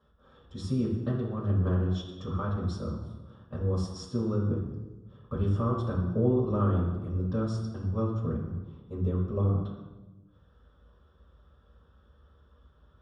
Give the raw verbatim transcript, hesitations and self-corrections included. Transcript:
to see if anyone had managed to hide himself and was still living, but he found them all lying in the dust and weltering in their blood.